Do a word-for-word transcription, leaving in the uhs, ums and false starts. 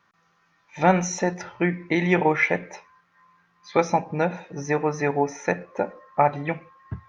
vingt-sept rue Élie Rochette, soixante-neuf, zéro zéro sept à Lyon